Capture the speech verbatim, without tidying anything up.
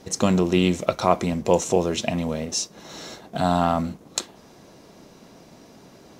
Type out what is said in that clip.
it's going to leave a copy in both folders anyways. Um,